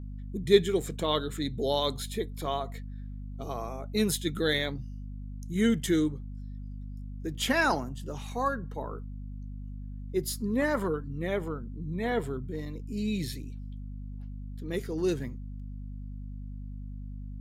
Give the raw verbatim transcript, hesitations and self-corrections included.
with digital photography, blogs, TikTok, uh, Instagram, YouTube. The challenge, the hard part, it's never, never, never been easy to make a living